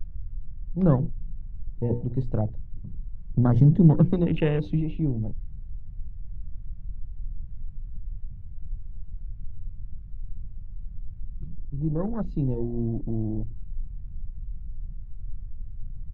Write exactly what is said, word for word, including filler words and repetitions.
Não. É, do que se trata? Imagino que o nome, né, já é sugestivo, mas. O vilão, assim, né? O, o...